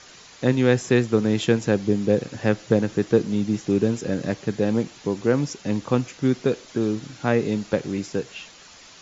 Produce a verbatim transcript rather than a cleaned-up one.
N U S says donations have been be- have benefited needy students and academic programmes and contributed to high impact research.